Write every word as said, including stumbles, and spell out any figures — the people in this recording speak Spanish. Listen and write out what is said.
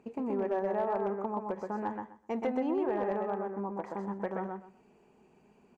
que mi verdadero valor como persona, entendí mi verdadero valor como persona, perdón.